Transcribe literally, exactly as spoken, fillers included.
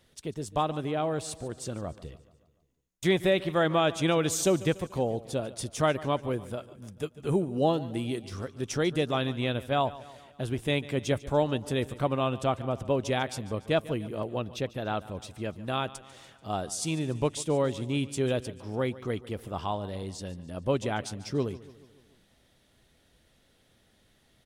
Let's get this bottom of the hour Sports Center update. Gene, thank you very much. You know, it is so difficult uh, to try to come up with uh, the, the, who won the uh, the trade deadline in the N F L. As we thank uh, Jeff Pearlman today for coming on and talking about the Bo Jackson book. Definitely uh, want to check that out, folks. If you have not uh, seen it in bookstores, you need to. That's a great, great gift for the holidays. And uh, Bo Jackson, truly